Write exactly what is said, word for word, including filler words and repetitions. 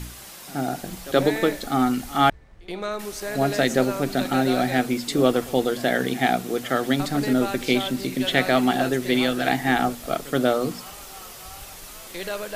uh, double clicked on audio. Once I double clicked on audio, I have these two other folders I already have, which are ringtones and notifications. You can check out my other video that I have uh, for those.